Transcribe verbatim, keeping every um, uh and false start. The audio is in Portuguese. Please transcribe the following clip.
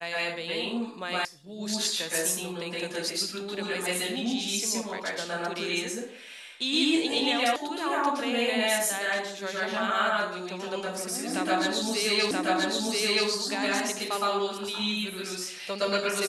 é bem mais rústica, assim, não tem tanta estrutura, mas é lindíssimo a parte da natureza. E em Ilhéus cultural também, né, a cidade de Jorge Amado, então dá para você visitar vários museus, museus, lugares que ele falou nos livros, então dá para você